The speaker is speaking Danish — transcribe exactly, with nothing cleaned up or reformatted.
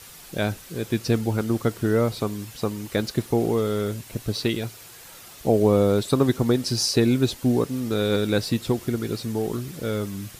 ja, det tempo han nu kan køre, som, som ganske få øh, kan passere. Og øh, så når vi kommer ind til selve spurten, øh, lad os sige to kilometer til mål, øh,